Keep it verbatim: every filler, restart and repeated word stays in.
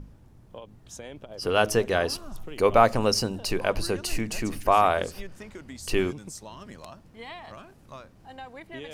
So that's it, guys. Go back and listen to episode two twenty-five to... Yeah. I know, we've never